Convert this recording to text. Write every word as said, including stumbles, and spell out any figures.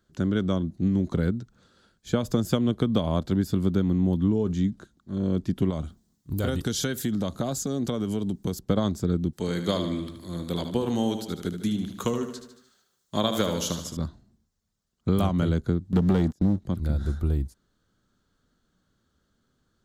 septembrie, dar nu cred. Și asta înseamnă că da, ar trebui să-l vedem în mod logic uh, titular. Da, cred că Sheffield acasă, într-adevăr, după speranțele, după egalul uh, de la Bournemouth, de pe Dean Kurt, ar avea o șansă, da. Lamele, că The Blades, nu? Parcă. Da, The Blades.